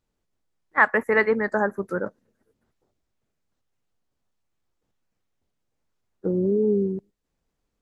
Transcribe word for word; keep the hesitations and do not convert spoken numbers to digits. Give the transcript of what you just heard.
Ah, prefiero diez minutos al futuro. Uh.